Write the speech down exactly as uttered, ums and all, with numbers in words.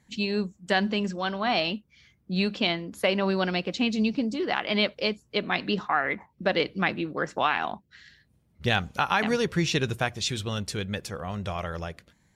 if you've done things one way, you can say, no, we want to make a change, and you can do that. And it, it, it might be hard, but it might be worthwhile. Yeah. I, I yeah. really appreciated the fact that she was willing to admit to her own daughter, like,